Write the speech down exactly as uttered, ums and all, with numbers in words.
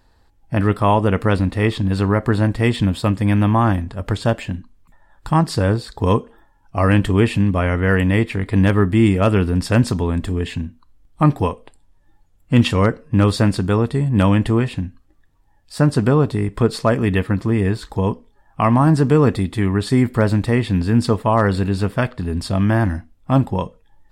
And recall that a presentation is a representation of something in the mind, a perception. Kant says, quote, "Our intuition by our very nature can never be other than sensible intuition." Unquote. In short, no sensibility, no intuition. Sensibility, put slightly differently, is, quote, "our mind's ability to receive presentations insofar as it is affected in some manner." Unquote.